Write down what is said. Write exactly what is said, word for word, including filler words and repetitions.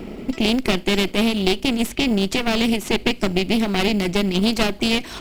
clean करते रहते हैं, लेकिन इसके नीचे वाले हिस्से पे कभी भी हमारी नजर नहीं जाती है